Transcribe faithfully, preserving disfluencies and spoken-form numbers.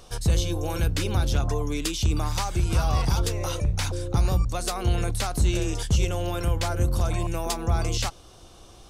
Said she wanna be my job, but really she my hobby, y'all. Uh, uh, uh, I'm a buzz on on a Tati. She don't wanna ride a car, you know I'm riding shot.